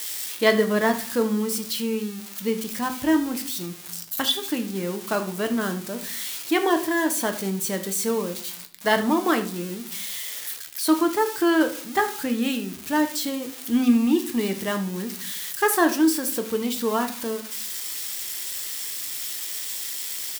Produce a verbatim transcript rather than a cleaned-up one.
E adevărat că muzicii îi dedica prea mult timp, așa că eu, ca guvernantă, i-am atras atenția deseori. Dar mama ei socotea că dacă ei îi place, nimic nu e prea mult ca să ajungi să stăpânești o artă